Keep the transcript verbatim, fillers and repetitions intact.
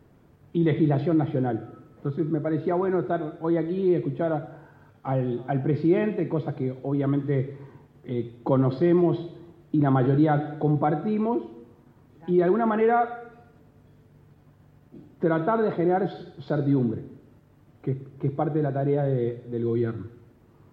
y legislación nacional. Entonces me parecía bueno estar hoy aquí y escuchar a, al, al presidente, cosas que obviamente eh, conocemos y la mayoría compartimos, y de alguna manera tratar de generar certidumbre, que, que es parte de la tarea de, del gobierno.